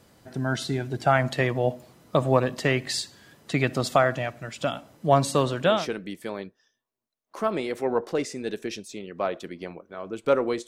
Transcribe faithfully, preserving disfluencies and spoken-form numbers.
at the mercy of the timetable of what it takes to get those fire dampeners done. Once those are done, you shouldn't be feeling crummy if we're replacing the deficiency in your body to begin with. Now, there's better ways